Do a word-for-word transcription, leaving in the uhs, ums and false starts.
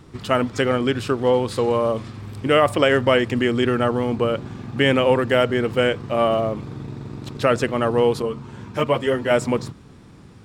trying to take on a leadership role. So, uh, you know, I feel like everybody can be a leader in that room, but being an older guy, being a vet, um, trying to take on that role, so help out the younger guys as much as